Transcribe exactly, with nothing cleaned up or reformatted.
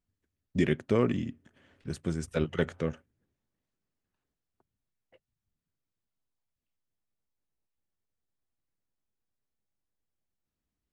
director y después está el rector.